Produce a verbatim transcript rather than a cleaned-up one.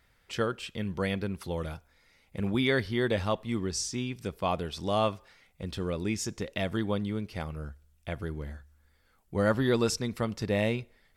Church in Brandon, Florida, and we are here to help you receive the Father's love and to release it to everyone you encounter everywhere. Wherever you're listening from today,